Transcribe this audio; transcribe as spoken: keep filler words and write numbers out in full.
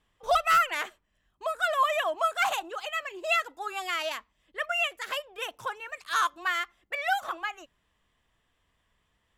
พูดบ้างนะมึงก็รู้อยู่มึงก็เห็นอยู่ไอ้นั่นมันเหี้ยกับกูยังไงอะแล้วมึงยังจะให้เด็กคนนี้มันออกมาเป็นลูกของมันอีก